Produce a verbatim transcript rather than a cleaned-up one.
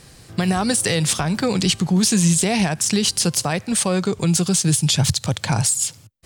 Mein Name ist Ellen Franke und ich begrüße Sie sehr herzlich zur zweiten Folge unseres Wissenschaftspodcasts.